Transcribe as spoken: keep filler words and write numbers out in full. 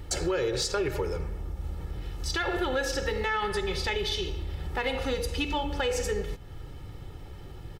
way to study for them. Start with a list of the nouns in your study sheet. That includes people, places, and